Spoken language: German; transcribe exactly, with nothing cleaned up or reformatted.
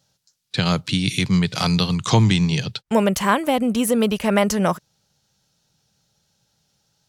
Therapie eben mit anderen kombiniert. Momentan werden diese Medikamente noch